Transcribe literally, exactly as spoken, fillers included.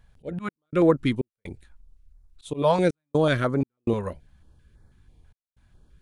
What do it matter what people think? So long as I know I haven't done no wrong.